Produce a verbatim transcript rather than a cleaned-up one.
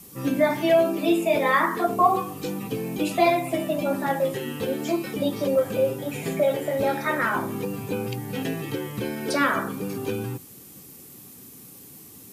Desafio Triceratopo. Espero que vocês tenham gostado desse vídeo. Clique em gostei e se inscreva no meu canal. Tchau!